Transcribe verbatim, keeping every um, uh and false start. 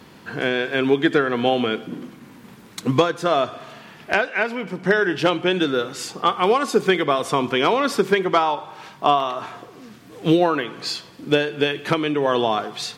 and, and we'll get there in a moment. But uh, as, as we prepare to jump into this, I, I want us to think about something. I want us to think about uh, warnings that, that come into our lives.